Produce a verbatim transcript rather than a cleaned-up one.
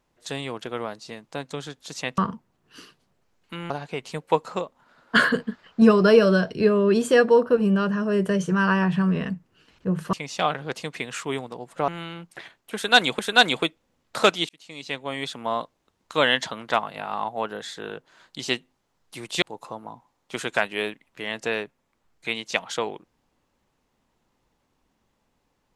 真有这个软件，但都是之前，啊，嗯，还可以听播客。有的有的有一些播客频道，它会在喜马拉雅上面有放。听相声和听评书用的，我不知道。嗯，就是那你会是那你会特地去听一些关于什么个人成长呀，或者是一些有教播客吗？就是感觉别人在给你讲授